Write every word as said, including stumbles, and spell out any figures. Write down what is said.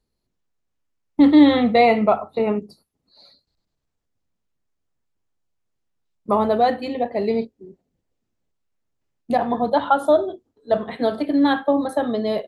باين بقى، فهمت. ما هو انا بقى دي اللي بكلمك فيه. لا، ما هو ده حصل لما احنا قلت لك ان انا عارفاهم مثلا من